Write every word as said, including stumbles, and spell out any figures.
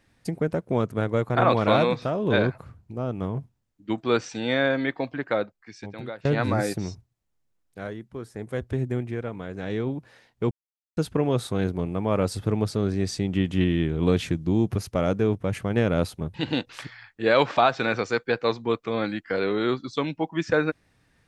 cinquenta conto, mas agora com a Ah, não, tô namorada, falando. tá É, louco. Não dá não. dupla assim é meio complicado, porque você tem um gastinho a mais. Complicadíssimo. Aí, pô, sempre vai perder um dinheiro a mais, né? Aí eu, eu essas promoções, mano, na moral, essas promoçõezinhas assim de, de lanche duplo, essas paradas, eu acho maneiraço, mano. E é o fácil, né? Só você apertar os botões ali, cara. Eu, eu, eu sou um pouco viciado